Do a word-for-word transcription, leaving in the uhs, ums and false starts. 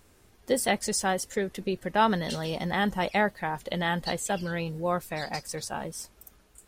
This exercise proved to be predominantly an anti-aircraft and anti-submarine warfare exercise.